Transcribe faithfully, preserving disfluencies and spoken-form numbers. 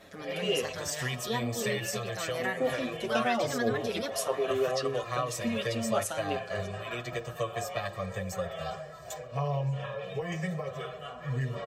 teman-teman bisa toleransi yang lebih bisa ditoleran. Berarti teman-teman jadinya affordable housing, things like that, and we need to get the focus back on things like that. Um, what do you think about the we